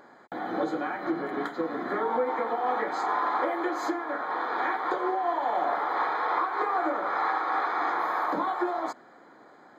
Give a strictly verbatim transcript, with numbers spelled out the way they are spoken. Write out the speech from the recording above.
Wasn't activated until the third week of August. Into center, at the wall. Another. Pablo.